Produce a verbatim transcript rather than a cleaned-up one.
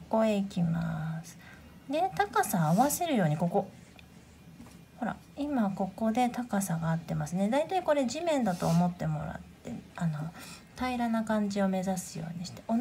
ここへ行きます。で高さ合わせるようにここほら今ここで高さが合ってますね。だいたいこれ地面だと思ってもらってあの平らな感じを目指すようにして